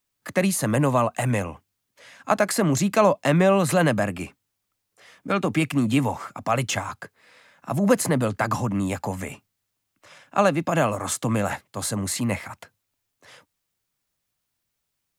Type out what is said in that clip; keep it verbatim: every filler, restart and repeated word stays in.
který se jmenoval Emil. A tak se mu říkalo Emil z Lennebergy. Byl to pěkný divoch a paličák a vůbec nebyl tak hodný jako vy. Ale vypadal roztomile, to se musí nechat.